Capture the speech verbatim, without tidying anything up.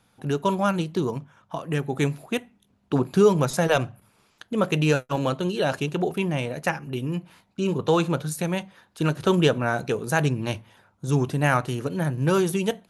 Cái đứa con ngoan lý tưởng họ đều có khiếm khuyết, tổn thương và sai lầm. Nhưng mà cái điều mà tôi nghĩ là khiến cái bộ phim này đã chạm đến tim của tôi khi mà tôi xem ấy, chính là cái thông điệp là kiểu gia đình này dù thế nào thì vẫn là nơi duy nhất